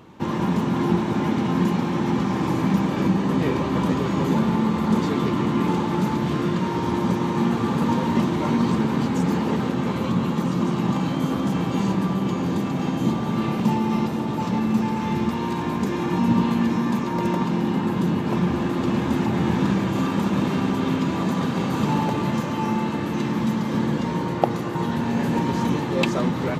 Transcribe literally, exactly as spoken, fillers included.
Sound plan.